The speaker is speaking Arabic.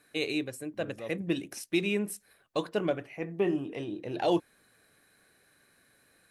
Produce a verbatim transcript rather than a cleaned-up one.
ايه ايه، بس انت بالظبط. بتحب الاكسبيرينس اكتر ما بتحب الاوت.